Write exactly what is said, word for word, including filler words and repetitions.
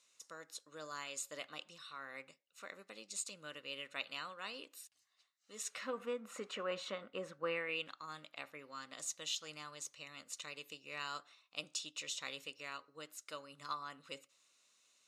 experts realize that it might be hard for everybody to stay motivated right now, right? This COVID situation is wearing on everyone, especially now as parents try to figure out and teachers try to figure out what's going on with